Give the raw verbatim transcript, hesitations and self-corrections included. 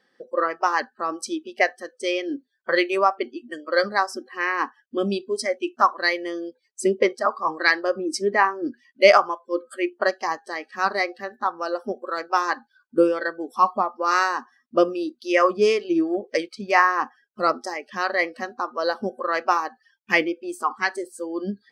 หกร้อยบาทพร้อมชี้พิกัดชัดเจนเรียกได้ว่าเป็นอีกหนึ่งเรื่องราวสุดฮาเมื่อมีผู้ใช้ ติ๊กต็อก รายหนึ่งซึ่งเป็นเจ้าของร้านบะหมี่ชื่อดังได้ออกมาโพสต์คลิปประกาศจ่ายค่าแรงขั้นต่ำวันละหกร้อยบาทโดยระบุข้อความว่าบะหมี่เกี๊ยวเย่หลิวอยุธยาพร้อมจ่ายค่าแรงขั้นต่ำวันละหกร้อยบาทภายในปีสองพันห้าร้อยเจ็ดสิบ